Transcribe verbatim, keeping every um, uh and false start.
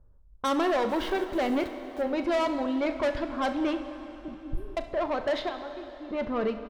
আমার অবসর প্ল্যানের কমে যাওয়া মূল্যের কথা ভাবলে একটা হতাশা আমাকে ঘিরে ধরে।